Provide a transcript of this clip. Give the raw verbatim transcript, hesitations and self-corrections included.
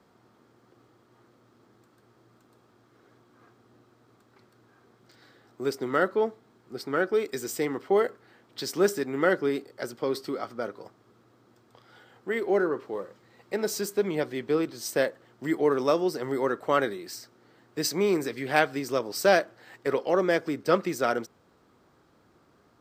List numerical, list numerically is the same report, just listed numerically as opposed to alphabetical. Reorder report. In the system, you have the ability to set reorder levels and reorder quantities. This means if you have these levels set, it'll automatically dump these items